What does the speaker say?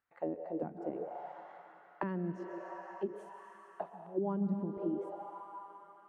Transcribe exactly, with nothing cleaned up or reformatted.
con conducting. And it's a wonderful piece.